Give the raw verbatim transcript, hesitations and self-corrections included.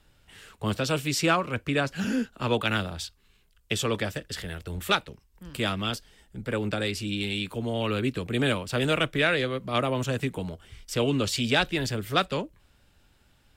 Cuando estás asfixiado, respiras a bocanadas. Eso lo que hace es generarte un flato, mm. que además preguntaréis, ¿y, ¿y cómo lo evito? Primero, sabiendo respirar, y ahora vamos a decir cómo. Segundo, si ya tienes el flato,